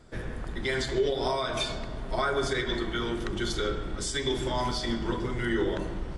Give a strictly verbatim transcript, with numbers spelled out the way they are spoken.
Against all odds, I was able to build from just a, a single pharmacy in Brooklyn, New York,